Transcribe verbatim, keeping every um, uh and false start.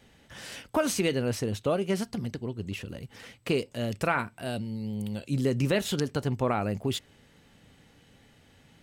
Cosa si vede nelle serie storiche? Esattamente quello che dice lei, che eh, tra um, il diverso delta temporale in cui